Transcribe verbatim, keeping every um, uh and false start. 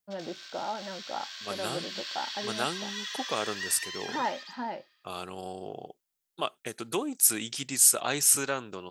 何ですか？なんかまあ、トラブルとかありまあ、ま何した？個かあるんですけど、はいはいあのーまあ、えっと、ドイツ、イギリス、アイスランドの